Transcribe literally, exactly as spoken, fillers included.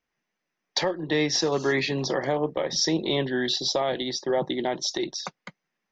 Tartan Day celebrations are held by Saint Andrew's societies throughout the United States.